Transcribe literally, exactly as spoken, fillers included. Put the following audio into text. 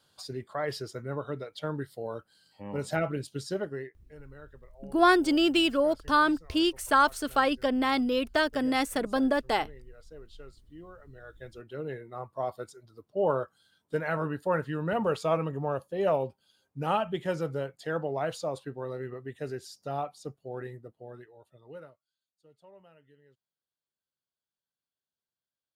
गुआंढनी दी रोकथाम ठीक साफ सफाई कन्नै नेड़ता कन्नै सरबंधत ऐ। Than ever before. And if you remember, Sodom and Gomorrah failed not because of the terrible lifestyles people were living, but because they stopped supporting the poor, the orphan, and the widow. So a total amount of giving is